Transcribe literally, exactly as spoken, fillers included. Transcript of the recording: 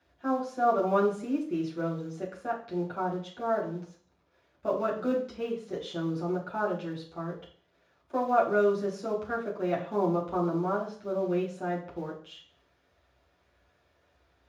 How seldom one sees these roses except in cottage gardens! But what good taste it shows on the cottager's part! For what rose is so perfectly at home upon the modest little wayside porch?